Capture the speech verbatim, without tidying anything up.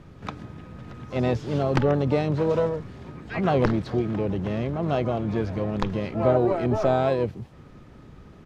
and it's, you know, during the games or whatever, I'm not gonna be tweeting during the game. I'm not gonna just go in the game, go inside if